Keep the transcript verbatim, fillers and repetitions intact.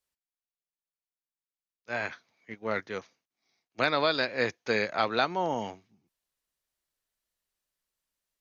Ah, igual yo. Bueno, vale, este, hablamos